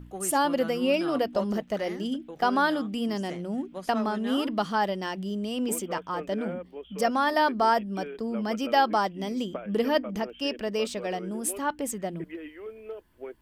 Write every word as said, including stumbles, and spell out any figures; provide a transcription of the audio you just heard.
ಸಾವಿರದ ಏಳುನೂರ ತೊಂಬತ್ತರಲ್ಲಿ ಕಮಾಲುದ್ದೀನನನ್ನು ತಮ್ಮ ಮೀರ್ ಬಹಾರನಾಗಿ ನೇಮಿಸಿದ ಆತನು ಜಮಾಲಾಬಾದ್ ಮತ್ತು ಮಜಿದಾಬಾದ್‌ನಲ್ಲಿ ಬೃಹತ್ ಧಕ್ಕೆ ಪ್ರದೇಶಗಳನ್ನು ಸ್ಥಾಪಿಸಿದನು.